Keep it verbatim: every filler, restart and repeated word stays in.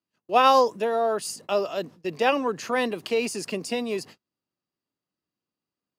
while there are uh, uh, the downward trend of cases continues,